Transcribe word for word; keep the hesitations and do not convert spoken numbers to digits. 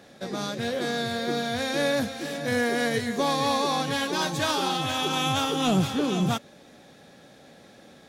Ey,